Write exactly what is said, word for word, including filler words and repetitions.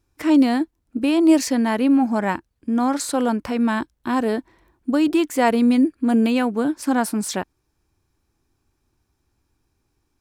खायनो बे नेरसोनारि महरा नर्स सलन्थाइमा आरो बैदिक जारिमिन मोन्नैयावबो सरासनस्रा।